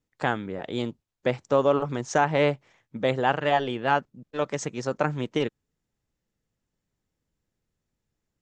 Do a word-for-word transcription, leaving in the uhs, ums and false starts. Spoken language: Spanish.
cambia y en- ves todos los mensajes, ves la realidad de lo que se quiso transmitir.